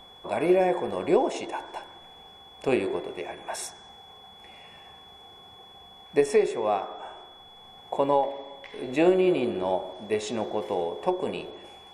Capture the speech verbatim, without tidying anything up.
ガリラヤ湖の漁師だったということであります。で、聖書はこのじゅうににんの弟子のことを特に